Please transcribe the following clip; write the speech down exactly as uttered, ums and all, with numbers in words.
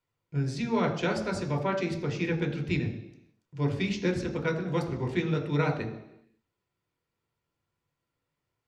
În ziua aceasta se va face ispășire pentru tine. Vor fi șterse păcatele voastre, vor fi înlăturate.